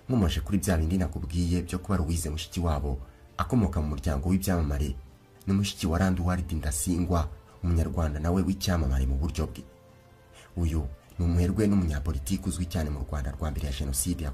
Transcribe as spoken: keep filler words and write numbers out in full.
nkomoje kuri bya bindi nakubwiye byo kuba Louise mushiki wabo akomoka mu muryango w'ibyamamare n'umushiki wa Randuward Ndasingwa umunyarwanda nawe w'icyamamare mu buryo bwe. Uyu ni umuherwe n'umunyapolitiki uzwi cyane mu Rwanda rwa mbere ya jenoside